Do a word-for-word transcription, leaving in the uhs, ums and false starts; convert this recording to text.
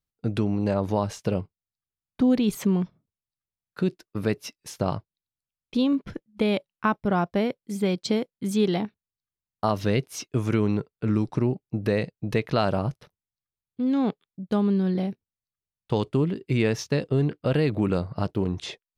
dumneavoastră? Turism. Cât veți sta? Timp de aproape zece zile. Aveți vreun lucru de declarat? Nu, domnule. Totul este în regulă atunci.